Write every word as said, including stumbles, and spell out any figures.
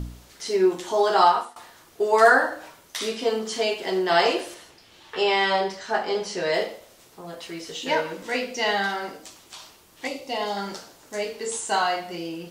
to pull it off, or you can take a knife and cut into it. I'll let Teresa show yep, you. Right down, right down, right beside the